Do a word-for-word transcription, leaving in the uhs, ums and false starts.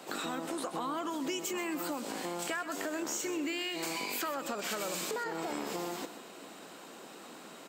Karpuz ağır olduğu için en son. Gel bakalım şimdi salatalık alalım.